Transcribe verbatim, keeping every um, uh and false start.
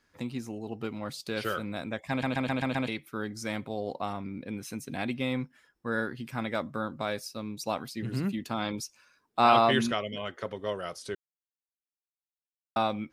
I think he's a little bit more stiff, sure. and that that kind of kind of kind of kind of for example, um, in the Cincinnati game where he kind of got burnt by some slot receivers mm-hmm. a few times. Um, Pierce got him on a couple go routes too. Um,